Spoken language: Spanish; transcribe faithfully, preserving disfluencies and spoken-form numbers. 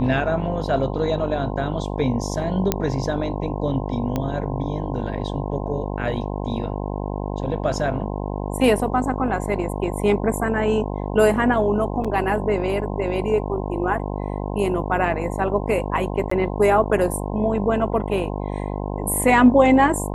termináramos, al otro día nos levantábamos pensando precisamente en continuar viéndola. Es un poco adictiva. Suele pasar, ¿no? Sí, eso pasa con las series, que siempre están ahí, lo dejan a uno con ganas de ver, de ver y de continuar y de no parar. Es algo que hay que tener cuidado, pero es muy bueno porque sean buenas